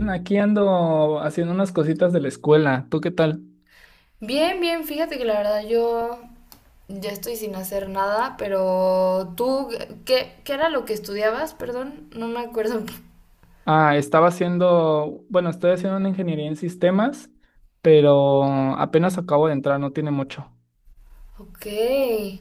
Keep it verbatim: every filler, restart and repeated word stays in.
Aquí ando haciendo unas cositas de la escuela. ¿Tú qué tal? Bien, bien, fíjate que la verdad yo ya estoy sin hacer nada, pero tú, ¿qué, qué era lo que estudiabas? Perdón, no me acuerdo. Ah, estaba haciendo, bueno, estoy haciendo una ingeniería en sistemas, pero apenas acabo de entrar, no tiene mucho. Ok.